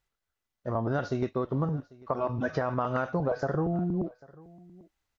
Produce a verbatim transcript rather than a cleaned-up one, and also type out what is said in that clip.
Emang benar sih gitu. Cuman kalau baca manga tuh nggak seru.